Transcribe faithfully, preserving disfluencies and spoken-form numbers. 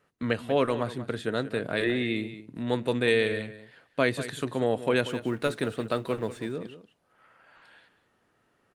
mejor o más impresionante. Hay un montón de países que son como joyas ocultas que no son tan conocidos.